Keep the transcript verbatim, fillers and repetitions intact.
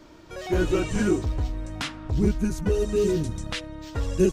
Guys, I do. With this money.